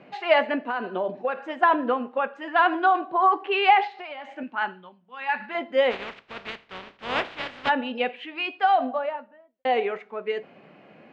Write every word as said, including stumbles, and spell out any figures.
Jeszcze jestem panną, chłopcy za mną, chłopcy za mną, póki jeszcze jestem panną, bo jak będę już kobietą, to się z wami nie przywitam, bo jak będę już kobietą.